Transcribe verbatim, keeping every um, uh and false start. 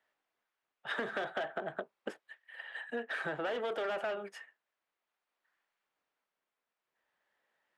भाई वो थोड़ा-सा कुछ